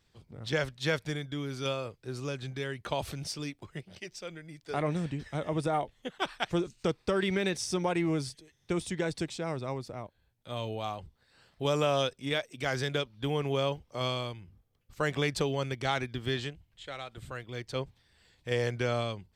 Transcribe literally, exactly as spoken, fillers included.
No. Jeff Jeff didn't do his uh his legendary coffin sleep where he gets underneath the. I don't know, dude. I, I was out for the, the thirty minutes. Somebody was those two guys took showers. I was out. Oh wow. Well, uh, yeah, you guys end up doing well. Um, Frank Leto won the guided division. Shout out to Frank Leto, and um,